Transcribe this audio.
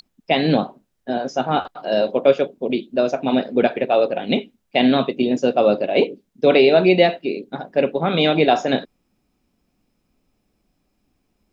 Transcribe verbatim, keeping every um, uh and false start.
කැන්වා සහ ෆොටෝෂොප් පොඩි දවසක් මම ගොඩක් පිට කවර් කරන්නේ කැන්වා පිටින් සර් කවර් කරයි. ඒතකොට ඒ වගේ දෙයක් කරපුවාම මේ වගේ ලස්සන